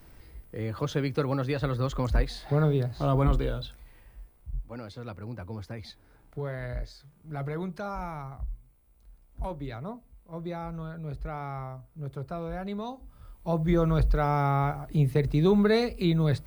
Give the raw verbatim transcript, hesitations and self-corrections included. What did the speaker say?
Eh, José, Víctor, buenos días a los dos, ¿cómo estáis? Buenos días. Hola, buenos días. Bueno, esa es la pregunta, ¿cómo estáis? Pues la pregunta obvia, ¿no? Obvia nuestra, nuestro estado de ánimo, obvio nuestra incertidumbre y nuestra